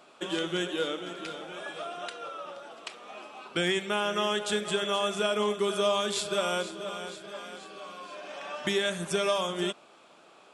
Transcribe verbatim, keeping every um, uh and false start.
به این معنا که جنازه رو گذاشتن بی احترامی